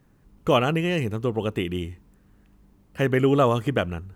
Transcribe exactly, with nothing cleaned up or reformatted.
ก่อนหน้านี้ก็ยังเห็นทำตัวปกติดีใครไปรู้เราว่าคิดแบบนั้น